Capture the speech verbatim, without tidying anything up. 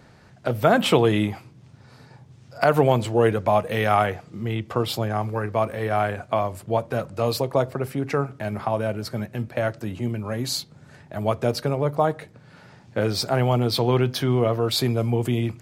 Eventually, everyone's worried about A I. Me personally, I'm worried about A I, of what that does look like for the future and how that is going to impact the human race and what that's going to look like. As anyone has alluded to, ever seen the movie